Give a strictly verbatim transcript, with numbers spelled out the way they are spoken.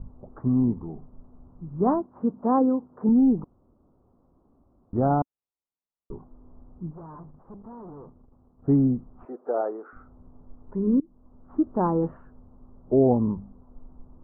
Книгу. Я читаю книгу. Я. Я читаю. Ты читаешь. Ты читаешь. Он